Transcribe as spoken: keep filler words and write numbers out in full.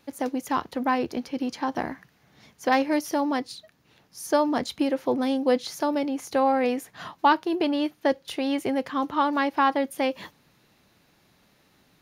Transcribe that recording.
that we sought to write into each other. So I heard so much, so much beautiful language, so many stories. Walking beneath the trees in the compound, my father would say,